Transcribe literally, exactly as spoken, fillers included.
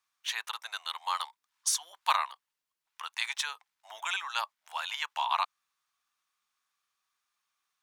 ക്ഷേത്രത്തിന്റെ നിർമ്മാണം സൂപ്പറാണ്, പ്രത്യേകിച്ച് മുകളിലുള്ള വലിയ പാറ.